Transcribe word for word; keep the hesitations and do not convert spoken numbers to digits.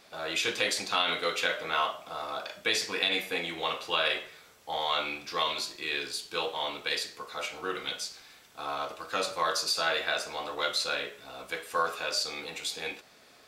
Uh, you should take some time and go check them out. Uh, basically anything you want to play on drums is built on the basic percussion rudiments. Uh, the Percussive Arts Society has them on their website. Uh, Vic Firth has some interesting